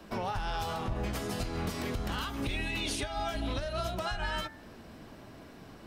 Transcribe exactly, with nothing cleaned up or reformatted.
Wow. I'm pretty short and little, but I'm